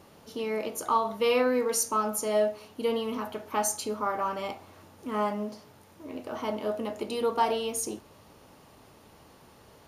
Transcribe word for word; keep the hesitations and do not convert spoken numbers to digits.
here. It's all very responsive. You don't even have to press too hard on it. And we're going to go ahead and open up the Doodle Buddy. So you